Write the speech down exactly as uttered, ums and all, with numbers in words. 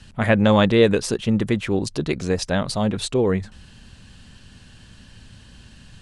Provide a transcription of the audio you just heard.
I had no idea that such individuals did exist outside of stories.